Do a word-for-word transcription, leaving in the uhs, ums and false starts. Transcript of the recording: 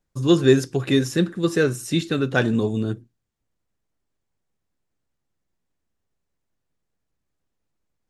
duas vezes, porque sempre que você assiste é um detalhe novo, né?